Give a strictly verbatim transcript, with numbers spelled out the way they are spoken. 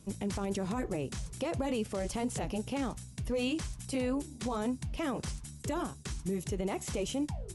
and find your heart rate. Get ready for a ten second count. Three, two, one, count. Stop. Move to the next station.